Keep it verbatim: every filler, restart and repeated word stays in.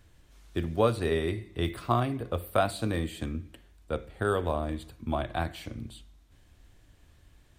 It was a, a kind of fascination that paralyzed my actions.